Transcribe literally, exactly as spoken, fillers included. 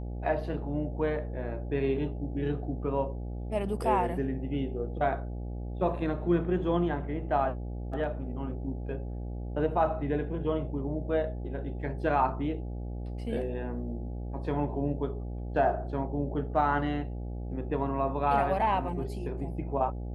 essere comunque eh, per il, recu- il recupero per educare. Eh, dell'individuo. Cioè, so che in alcune prigioni, anche in Italia, quindi non in tutte, sono state fatte delle prigioni in cui comunque i, i carcerati sì. ehm, facevano comunque, cioè, facevano comunque il pane, si mettevano a lavorare, lavoravano, questi sì, servizi qua.